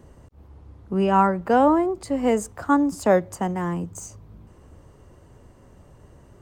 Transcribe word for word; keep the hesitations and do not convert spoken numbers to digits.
We are going to his concert tonight.